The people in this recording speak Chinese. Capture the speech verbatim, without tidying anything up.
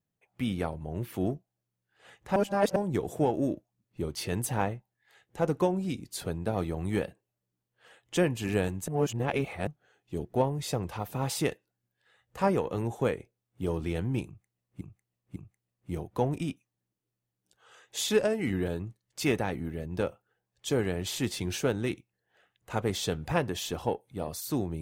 必要蒙福。他家中有货物，有钱财，他的公义存到永远。正直人在我那一行有光向他发现，他有恩惠，有怜悯，有公义。施恩与人，借贷与人的，这人事情顺利，他被审判的时候要肃明。